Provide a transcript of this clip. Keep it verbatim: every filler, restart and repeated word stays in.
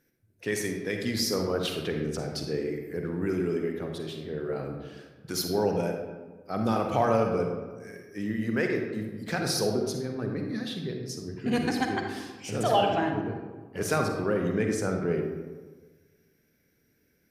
Casey, thank you so much for taking the time today. We had a really, really great conversation here around this world that I'm not a part of, but you, you make it, you, you kind of sold it to me. I'm like, maybe I should get into some recruiting. It's a lot of fun. It sounds great. You make it sound great.